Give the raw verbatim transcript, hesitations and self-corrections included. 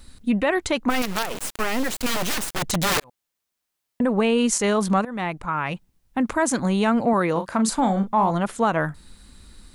You'd better take my advice, for I understand just what to do." And away sails Mother Magpie, and presently young Oriole comes home all in a flutter.